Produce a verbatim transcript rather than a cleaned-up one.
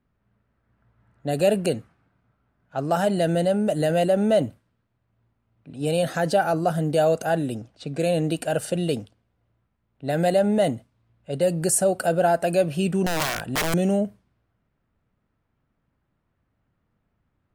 ነገር ግን አላህን ለመለመን የኔን ሐጃ አላህ እንዲያወጣልኝ ችግሬን እንዲቀርፍልኝ ለመለመን እደግ ሰው ቀብር አጠገብ ሂዱና ለምኑ